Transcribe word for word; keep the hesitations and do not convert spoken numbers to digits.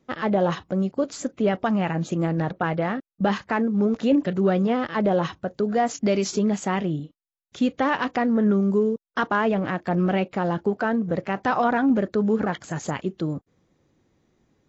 adalah pengikut setia Pangeran Singanarpada, bahkan mungkin keduanya adalah petugas dari Singasari. Kita akan menunggu apa yang akan mereka lakukan, berkata orang bertubuh raksasa itu.